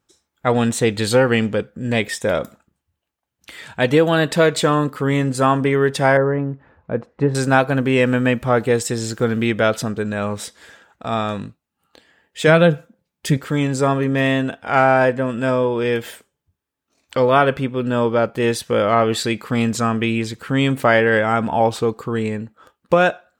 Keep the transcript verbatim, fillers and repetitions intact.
I wouldn't say deserving, but next up. I did want to touch on Korean Zombie retiring. Uh, this is not going to be an M M A podcast. This is going to be about something else. Um, shout out to Korean Zombie, man. I don't know if a lot of people know about this, but obviously Korean Zombie is a Korean fighter. I'm also Korean. But